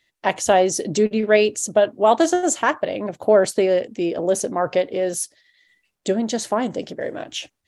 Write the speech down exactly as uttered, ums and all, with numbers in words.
excise duty rates. But while this is happening, of course, the, the illicit market is doing just fine. Thank you very much.